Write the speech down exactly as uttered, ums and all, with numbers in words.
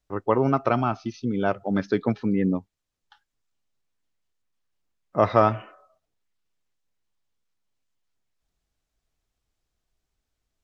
Recuerdo una trama así similar, o me estoy confundiendo. Ajá.